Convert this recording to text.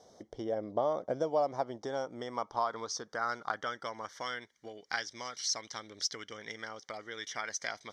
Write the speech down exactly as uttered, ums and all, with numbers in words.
p m mark. And then while I'm having dinner, me and my partner will sit down. I don't go on my phone, well, as much. Sometimes I'm still doing emails, but I really try to stay off my